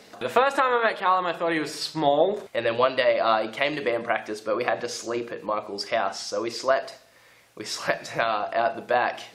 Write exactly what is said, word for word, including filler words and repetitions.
The first time I met Callum, I thought he was small. And then one day uh, he came to band practice, but we had to sleep at Michael's house. So we slept, we slept uh, out the back